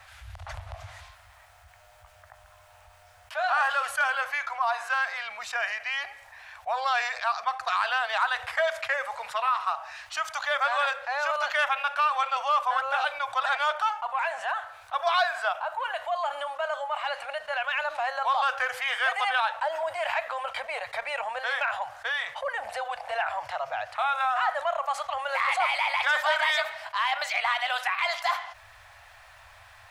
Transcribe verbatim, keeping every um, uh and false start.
أهلا وسهلا فيكم أعزائي المشاهدين. والله مقطع إعلاني على كيف كيفكم صراحة. شفتوا كيف الولد؟ شفتوا كيف النقاء والنظافة والتأنق والأناقة؟ أبو عنزة؟ أبو عنزة أقول لك والله إنهم بلغوا مرحلة من الدلع ما يعلمها إلا الله. والله ترفيه غير طبيعي. المدير حقهم الكبير كبيرهم اللي إيه؟ معهم إيه؟ هو اللي مزود دلعهم ترى بعد. هذا هذا مرة بسط لهم من الانبساط. لا لا لا شوف هذا شوف آه مزعل هذا لو زعلته